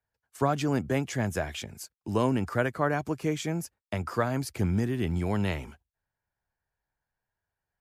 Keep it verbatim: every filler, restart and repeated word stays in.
fraudulent bank transactions, loan and credit card applications, and crimes committed in your name.